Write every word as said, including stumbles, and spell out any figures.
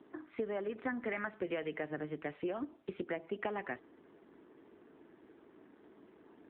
si realitzen cremes periòdiques de vegetació i si practica la caça.